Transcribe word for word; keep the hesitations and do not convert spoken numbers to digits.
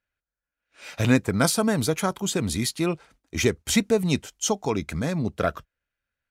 Hned na samém začátku jsem zjistil, že připevnit cokoliv k mému traktu